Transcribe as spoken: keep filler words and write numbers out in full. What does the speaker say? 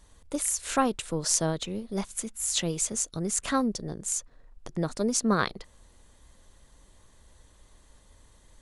This frightful surgery left its traces on his countenance, but not on his mind.